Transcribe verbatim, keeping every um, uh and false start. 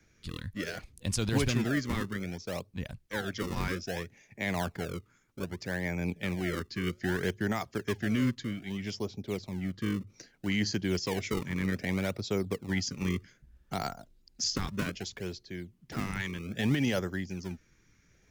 killer. Yeah. And so there's Which been... the reason why we're bringing this up, yeah. Eric July is a anarcho-libertarian, and, and we are too. If you're if you're not if you're new to and you just listen to us on YouTube, we used to do a social and entertainment episode, but recently uh, stopped that just because to time and, and many other reasons. And